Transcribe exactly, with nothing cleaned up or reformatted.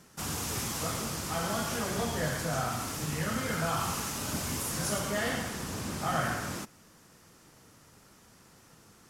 I want you to look at, uh, can you hear me or not? Is this okay? All right.